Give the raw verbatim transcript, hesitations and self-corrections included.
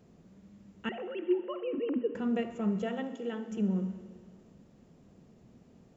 I'm waiting for Irene to come back from Jalan Kilang Timur.